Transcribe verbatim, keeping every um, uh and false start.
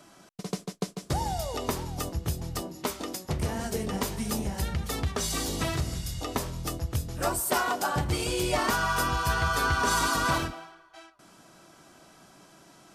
Rosa Badía.